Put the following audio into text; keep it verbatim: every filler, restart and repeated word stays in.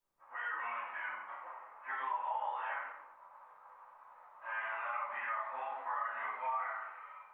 we're going to drill a hole there, and that'll be our hole for our new water.